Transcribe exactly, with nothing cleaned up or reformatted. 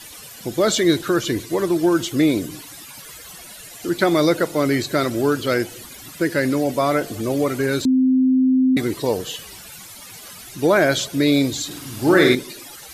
Well, blessing and cursing, what do the words mean? Every time I look up on these kind of words, I think I know about it, know what it is, even close. Blessed means great